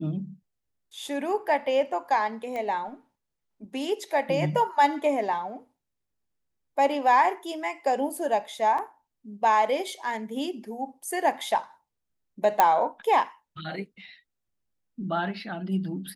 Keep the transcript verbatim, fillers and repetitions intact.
शुरू कटे तो कान कहलाऊं, बीच कटे तो मन कहलाऊं, परिवार की मैं करूं सुरक्षा, बारिश आंधी धूप से रक्षा। बताओ क्या? बारिश बारिश आंधी धूप से